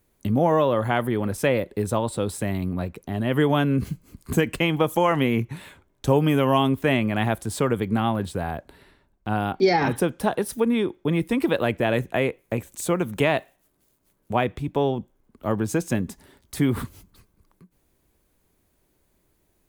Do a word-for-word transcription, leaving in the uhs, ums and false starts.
immoral, or however you want to say it, is also saying like, and everyone that came before me told me the wrong thing, and I have to sort of acknowledge that. Uh, yeah, it's a t- it's when you when you think of it like that, I, I I sort of get why people are resistant to